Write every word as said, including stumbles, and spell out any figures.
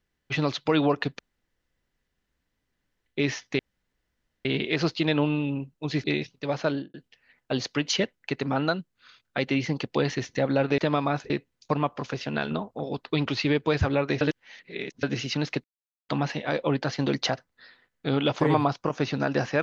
Functional Support y Worker, este, eh, esos tienen un, un sis- eh, te vas al, al spreadsheet que te mandan, ahí te dicen que puedes este, hablar de tema más de forma profesional, ¿no? O, o inclusive puedes hablar de eh, las decisiones que tomas eh, ahorita haciendo el chat. Eh, la forma Sí, más profesional de hacer